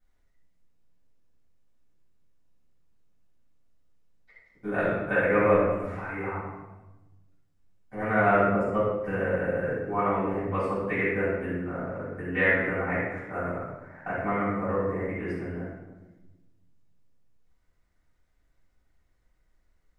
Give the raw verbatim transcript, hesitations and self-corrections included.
لا، إجابة صحيحة. وأنا اتبسطت آه، وأنا والله اتبسطت جدا بال- باللعب ده معاك، فأتمنى نكرره تاني بإذن الله.